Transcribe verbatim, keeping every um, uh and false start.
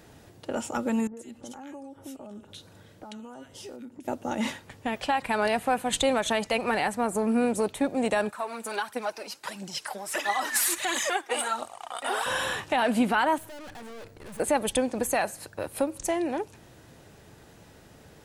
der das organisiert, dann angerufen und dann war ich irgendwie dabei. Ja klar, kann man ja voll verstehen. Wahrscheinlich denkt man erstmal so, hm, so Typen, die dann kommen, so nach dem Motto, ich bring dich groß raus. Genau. Ja, und wie war das denn? Also, das ist ja bestimmt, du bist ja erst fünfzehn, ne?